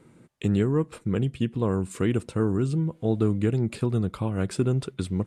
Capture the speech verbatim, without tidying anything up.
In Europe, many people are afraid of terrorism, although getting killed in a car accident is much